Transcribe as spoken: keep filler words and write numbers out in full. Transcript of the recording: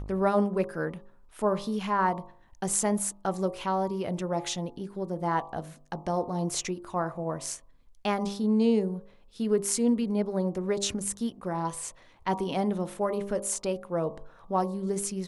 The roan whickered, for he had a sense of locality and direction equal to that of a Beltline streetcar horse, and he knew he would soon be nibbling the rich mesquite grass at the end of a forty-foot stake rope while Ulysses